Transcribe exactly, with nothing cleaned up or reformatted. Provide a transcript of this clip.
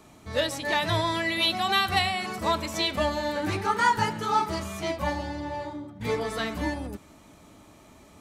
De six canons, lui qu'on avait trente et si bon, lui qu'on avait trente et si bon, buvons un coup.